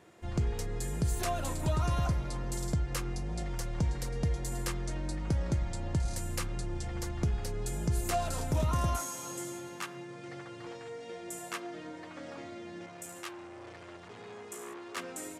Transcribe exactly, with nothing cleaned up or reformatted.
Sono qua. Sono qua.